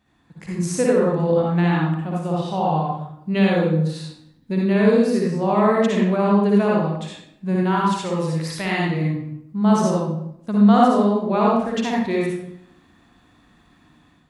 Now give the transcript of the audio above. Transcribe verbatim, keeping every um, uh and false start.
A considerable amount of the haw. Nose. The nose is large and well developed, the nostrils expanding. Muzzle. The muzzle well protected.